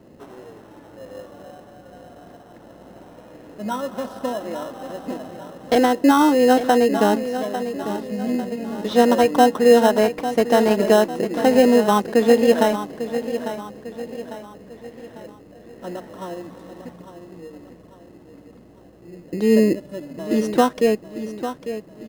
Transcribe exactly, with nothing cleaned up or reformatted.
Et maintenant, une autre anecdote. J'aimerais conclure avec cette anecdote très émouvante que je lirai. D'une histoire qui est...